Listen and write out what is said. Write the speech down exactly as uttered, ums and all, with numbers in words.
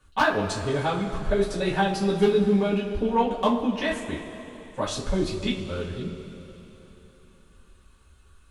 I want to hear how you propose to lay hands on the villain who murdered poor old Uncle Geoffrey, for I suppose he did murder him.